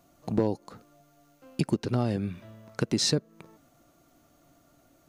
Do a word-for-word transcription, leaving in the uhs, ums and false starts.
Bok ikut naim katisep